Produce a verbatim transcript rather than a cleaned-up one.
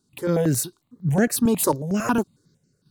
because Rex makes a lot of